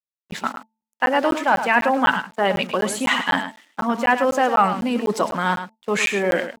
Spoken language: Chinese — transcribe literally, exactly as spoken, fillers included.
地方。大家都知道加州嘛，在美国的西海岸，然后加州再往内陆走呢，就是